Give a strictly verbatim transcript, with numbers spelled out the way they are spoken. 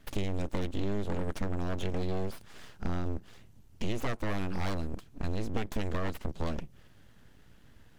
theme that they'd use, whatever terminology they use. Um, he's out there on an island, and these Big Ten guards can play.